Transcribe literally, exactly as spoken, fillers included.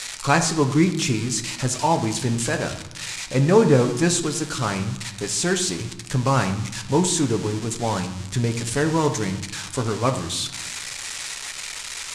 Classical Greek cheese has always been feta, and no doubt this was the kind that Circe combined most suitably with wine to make a farewell drink for her lovers.